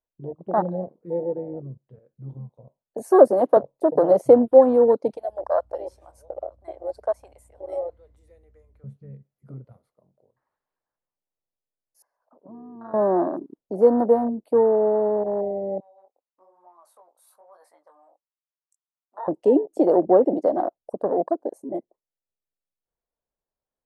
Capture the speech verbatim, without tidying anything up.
独特あ、の英語で言うのってなかなか。そうですね。やっぱちょっとね、専門用語的なものがあったりしますからね、難しいですよね。これは事前に勉強していかれたんですか、向こう。うん、事前の勉強、まあそう、そうですね。でも、まあ、現地で覚えるみたいなことが多かったですね。